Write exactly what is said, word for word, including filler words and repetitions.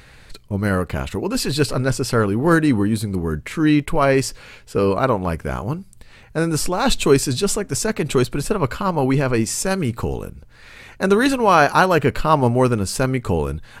Omerocastro. Well, this is just unnecessarily wordy. We're using the word tree twice, so I don't like that one. And then this last choice is just like the second choice, but instead of a comma, we have a semicolon. And the reason why I like a comma more than a semicolon,